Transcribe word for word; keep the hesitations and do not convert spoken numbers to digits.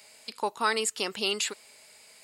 Kulkarni's campaign